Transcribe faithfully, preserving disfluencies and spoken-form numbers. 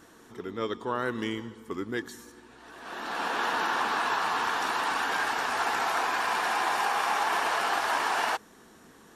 Get another crime meme for the Knicks.